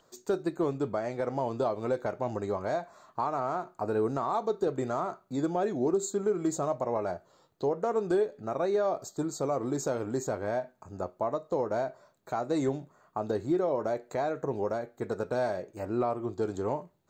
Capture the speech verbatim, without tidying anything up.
இஷ்டத்துக்கு வந்து பயங்கரமாக வந்து அவங்களே கற்பனை பண்ணிக்குவாங்க. ஆனால் அதில் ஒன்று ஆபத்து அப்படின்னா, இது மாதிரி ஒரு ஸ்டில் ரிலீஸ் ஆனால் பரவாயில்ல, தொடர்ந்து நிறையா ஸ்டில்ஸ் எல்லாம் ரிலீஸ் ஆக ரிலீஸ் ஆக அந்த படத்தோட கதையும் அந்த ஹீரோவோட கேரக்டரும் கூட கிட்டத்தட்ட எல்லாருக்கும் தெரிஞ்சிடும்.